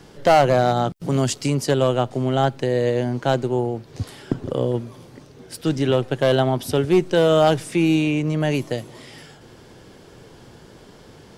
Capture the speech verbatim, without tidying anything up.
Cunoștințelor acumulate în cadrul uh, studiilor pe care le-am absolvit uh, ar fi nimerite.